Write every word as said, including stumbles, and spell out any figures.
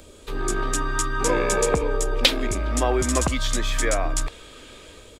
Mój magiczny świat.